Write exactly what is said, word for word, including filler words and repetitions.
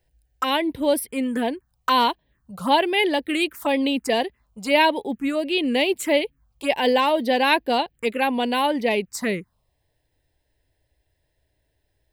आन ठोस ईंधन आ घरमे लकड़ीक फर्नीचर जे आब उपयोगी नहि छै के अलाव जरा कऽ एकरा मनाओल जाइत छै।